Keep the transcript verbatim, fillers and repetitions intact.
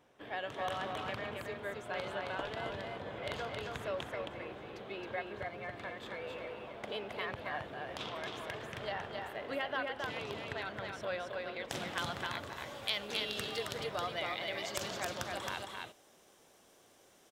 Incredible. I think everyone's super excited about it, and it'll be so crazy to be representing our country in Canada. Yeah, yeah. We had the opportunity to play on home soil a couple years ago in Halifax, and we did pretty well there, and it was just incredible to have.